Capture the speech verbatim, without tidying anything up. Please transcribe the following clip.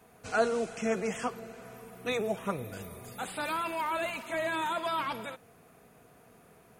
أسألك بحق محمد. السلام عليك يا أبا عبد الله.